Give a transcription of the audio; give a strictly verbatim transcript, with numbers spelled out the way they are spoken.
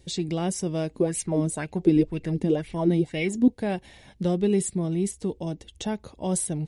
naših glasova koje smo sakupili putem telefona i Facebooka dobili smo listu od čak osam